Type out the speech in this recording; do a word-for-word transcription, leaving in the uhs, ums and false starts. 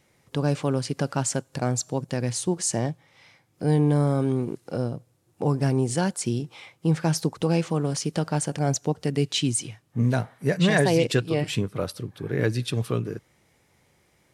e folosită ca să transporte resurse, în uh, organizații, infrastructura e folosită ca să transporte decizie. Da. Ea, nu ea zice e, totuși e... infrastructură, ea zice un fel de